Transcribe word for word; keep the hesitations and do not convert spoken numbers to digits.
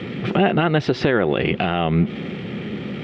Uh, not necessarily. Um,